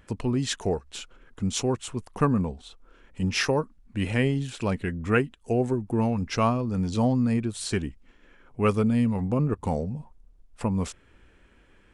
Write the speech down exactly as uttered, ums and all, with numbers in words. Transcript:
the police courts, consorts with criminals, in short, behaves like a great overgrown child in his own native city, where the name of Bundercombe, from the